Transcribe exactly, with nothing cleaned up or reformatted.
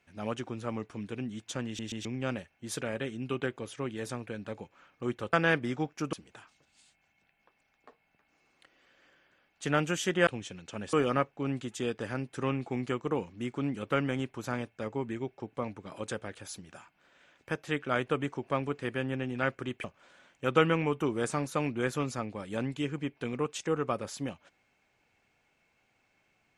나머지 군사물품들은 이천이십육 년에 이스라엘에 인도될 것으로 예상된다고 로이터의 미국 주도입니다. 지난주 시리아 통신은 전했습니다. 연합군 기지에 대한 드론 공격으로 미군 여덟 명이 부상했다고 미국 국방부가 어제 밝혔습니다. 패트릭 라이더 미 국방부 대변인은 이날 브리핑 여덟 명 모두 외상성 뇌손상과 연기 흡입 등으로 치료를 받았으며